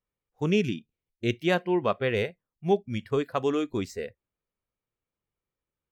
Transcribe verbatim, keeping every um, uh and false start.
শুনিলি এতিয়া তোৰ বাপেৰে মোক মিঠৈ খাবলৈ কৈছে